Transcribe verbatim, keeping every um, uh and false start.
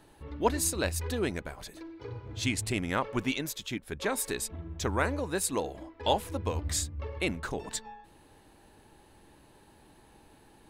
What is Celeste doing about it? She's teaming up with the Institute for Justice to wrangle this law off the books in court.